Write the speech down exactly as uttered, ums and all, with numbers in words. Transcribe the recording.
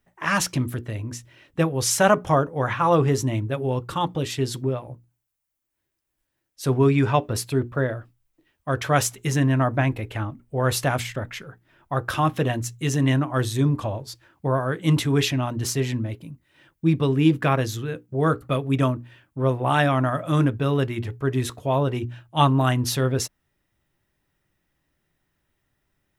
Ask him for things that will set apart or hallow his name, that will accomplish his will. So will you help us through prayer? Our trust isn't in our bank account or our staff structure. Our confidence isn't in our Zoom calls or our intuition on decision-making. We believe God is at work, but we don't rely on our own ability to produce quality online service.